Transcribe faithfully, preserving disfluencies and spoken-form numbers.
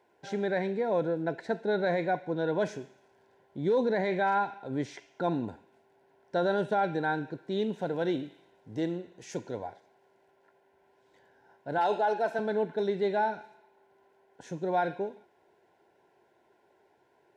राशि में रहेंगे और नक्षत्र रहेगा पुनर्वसु, योग रहेगा विष्कंभ। तदनुसार दिनांक तीन फरवरी दिन शुक्रवार। राहु काल का समय नोट कर लीजिएगा शुक्रवार को